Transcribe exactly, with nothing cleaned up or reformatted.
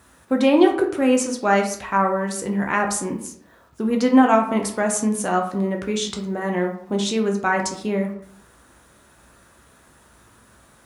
For Daniel could praise his wife's powers in her absence, though he did not often express himself in an appreciative manner when she was by to hear.